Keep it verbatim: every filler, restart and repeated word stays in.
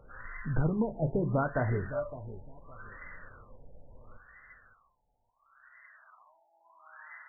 धर्म असे जात आहे.